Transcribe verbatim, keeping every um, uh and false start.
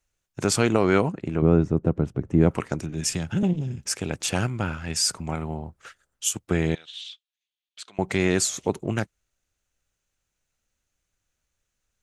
Entonces hoy lo veo y lo veo desde otra perspectiva, porque antes decía, "Ay, es que la chamba es como algo súper, es como que es ot- una